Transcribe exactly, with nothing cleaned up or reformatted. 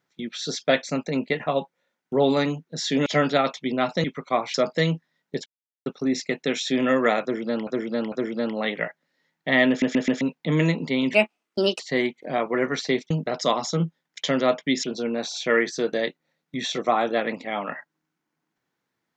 If you suspect something, get help rolling. As soon as it turns out to be nothing, you precaution something, it's the police get there sooner rather than rather than rather than later. And if if, if, if an imminent danger, you need to take uh, whatever safety. That's awesome. If it turns out to be things are necessary so that you survive that encounter.